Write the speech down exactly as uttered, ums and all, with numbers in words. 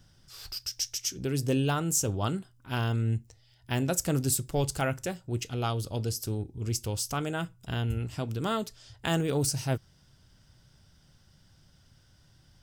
there is the Lancer one, um, and that's kind of the support character, which allows others to restore stamina and help them out. And we also have